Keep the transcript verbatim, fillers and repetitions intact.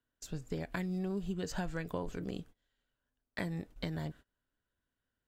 was there. I knew he was hovering over me, and and I